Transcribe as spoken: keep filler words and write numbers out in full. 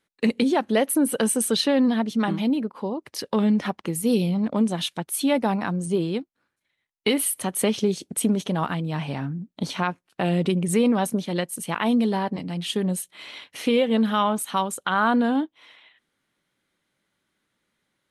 Ich habe letztens, es ist so schön, habe ich in meinem Mhm. Handy geguckt und habe gesehen, unser Spaziergang am See ist tatsächlich ziemlich genau ein Jahr her. Ich habe äh, den gesehen, du hast mich ja letztes Jahr eingeladen in dein schönes Ferienhaus, Haus Ahne.